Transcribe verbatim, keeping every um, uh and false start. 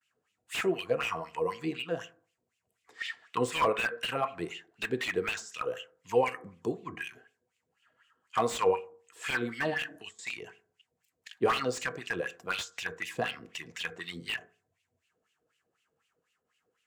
frågade han vad de ville. De svarade, Rabbi, det betyder mästare. Var bor du? Han sa, följ med och se. Johannes kapitel ett, vers trettiofem till trettionio.